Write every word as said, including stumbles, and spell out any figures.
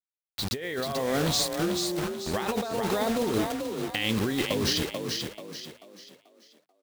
Today, Rattle Runs, Rattle Battle Ground the Loop, Angry Oshi.